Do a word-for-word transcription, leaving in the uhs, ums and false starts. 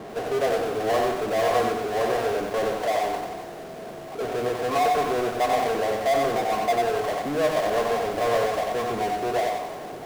Estamos realizando una campaña educativa para darnos el grado de educación financiera